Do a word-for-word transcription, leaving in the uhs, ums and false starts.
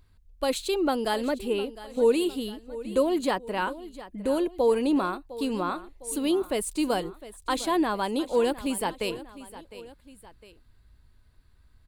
पश्चिम बंगालमध्ये होळी ही डोल जात्रा, डोल पौर्णिमा किंवा स्विंग फेस्टिव्हल अशा नावांनी ओळखली जाते.